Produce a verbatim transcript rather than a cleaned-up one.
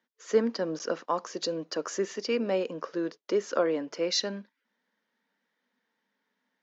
Symptoms of oxygen toxicity may include disorientation,